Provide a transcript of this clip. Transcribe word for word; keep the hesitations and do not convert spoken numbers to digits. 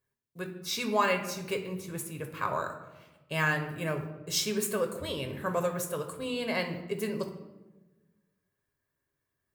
but she wanted to get into a seat of power. And, you know, she was still a queen. Her mother was still a queen, and it didn't look